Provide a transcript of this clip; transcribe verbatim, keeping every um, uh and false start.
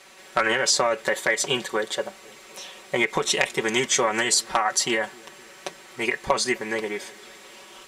On the other side they face into each other. And you put your active and neutral on these parts here. You get positive and negative.